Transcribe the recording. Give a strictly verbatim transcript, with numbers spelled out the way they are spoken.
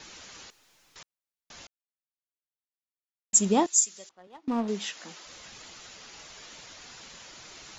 тебя всегда твоя малышка.